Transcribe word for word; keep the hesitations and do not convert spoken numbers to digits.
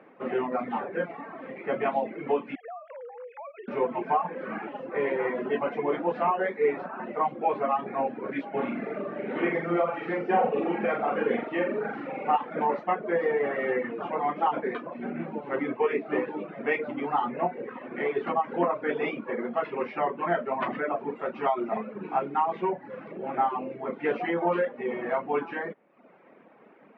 Abbiamo dannate, che abbiamo imbottito un giorno fa, e le facciamo riposare e tra un po' saranno disponibili. Quelle che noi oggi sentiamo sono tutte annate vecchie, ma nonostante sono annate, tra virgolette, vecchi di un anno, e sono ancora belle integre. Infatti lo Chardonnay abbiamo una bella frutta gialla al naso, una, un piacevole e avvolgente.